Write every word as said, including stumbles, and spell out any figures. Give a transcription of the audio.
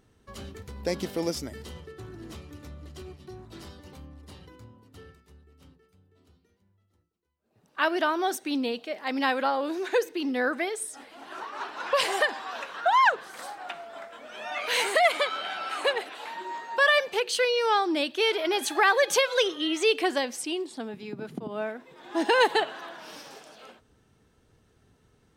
Thank you for listening. I would almost be naked. I mean, I would almost be nervous. But I'm picturing you all naked, and it's relatively easy because I've seen some of you before.